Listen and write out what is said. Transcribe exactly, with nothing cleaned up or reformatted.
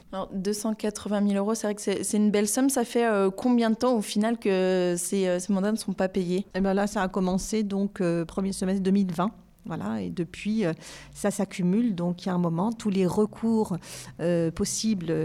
Alors, deux cent quatre-vingt mille euros, c'est vrai que c'est, c'est une belle somme. Ça fait euh, combien de temps au final que ces, euh, ces mandats ne sont pas payés ? Eh ben là, ça a commencé donc euh, premier semestre deux mille vingt. Voilà, et depuis, euh, ça s'accumule. Donc, il y a un moment, tous les recours euh, possibles